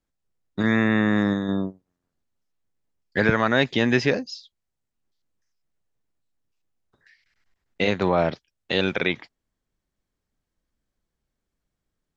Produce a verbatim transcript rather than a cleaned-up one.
Mm, ¿el hermano de quién decías? Edward, Elric.